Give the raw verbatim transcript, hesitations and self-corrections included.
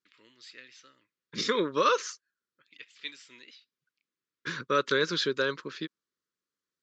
Bro, muss ich ehrlich sagen. Oh, was? Jetzt findest du nicht? Warte, jetzt muss ich mit deinem Profil.